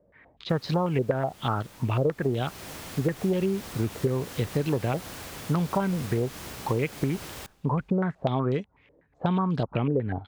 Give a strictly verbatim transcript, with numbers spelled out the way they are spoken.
ᱪᱟᱪᱞᱟᱣ ᱞᱮᱫᱟ ᱟᱨ ᱵᱷᱟᱨᱚᱛ ᱨᱮᱭᱟᱜ ᱡᱟᱹᱛᱤᱭᱟᱹᱨᱤ ᱨᱩᱠᱷᱤᱭᱟᱹᱣ ᱮᱥᱮᱨ ᱞᱮᱫᱟ ᱱᱚᱝᱠᱟᱱ ᱵᱮᱥ ᱠᱚᱭᱮᱠᱴᱤ ᱜᱷᱚᱴᱚᱱᱟ ᱥᱟᱶᱮ ᱥᱟᱢᱟᱝ ᱫᱟᱯᱨᱟᱢ ᱞᱮᱱᱟ᱾